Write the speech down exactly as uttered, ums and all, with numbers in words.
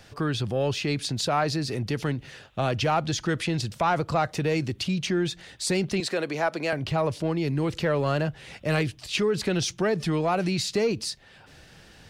Workers of all shapes and sizes and different uh, job descriptions. At five o'clock today, the teachers, same thing's going to be happening out in California and North Carolina, and I'm sure it's going to spread through a lot of these states.